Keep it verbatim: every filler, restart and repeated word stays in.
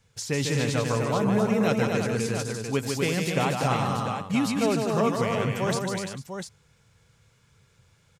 Station has over one million other businesses with Stamps dot com. Use code PROGRAM for